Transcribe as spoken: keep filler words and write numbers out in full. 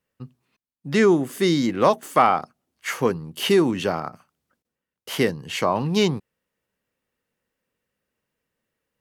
劉妃落花春秋日，天上人